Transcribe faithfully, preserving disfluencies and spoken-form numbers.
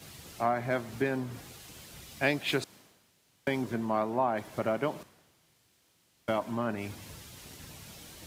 I have been anxious things in my life, but I don't think about money.